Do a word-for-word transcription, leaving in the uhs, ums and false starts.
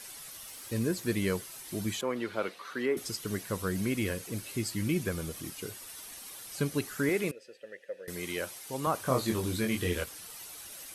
In this video, we'll be showing you how to create system recovery media in case you need them in the future. Simply creating the system recovery media will not cause you to lose any data.